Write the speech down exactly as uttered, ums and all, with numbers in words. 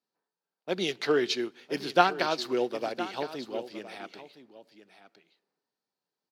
Let me encourage you. It is not God's will that I be healthy, wealthy, and happy.